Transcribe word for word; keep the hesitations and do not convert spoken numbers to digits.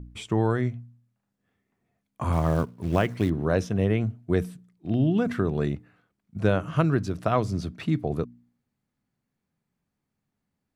story are likely resonating with literally the hundreds of thousands of people that